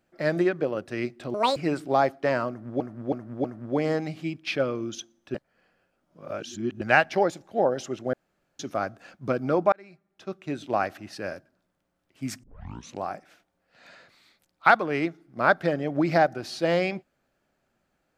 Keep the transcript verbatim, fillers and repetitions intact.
and the ability to lay his life down when, when, when he chose to. Uh, and that choice, of course, was when he was crucified. But nobody took his life, he said. He's given his life. I believe, my opinion, we have the same